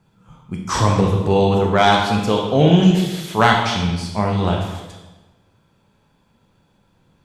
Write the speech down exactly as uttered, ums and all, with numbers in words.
We crumble the bowl with the rafts until only fractions are left.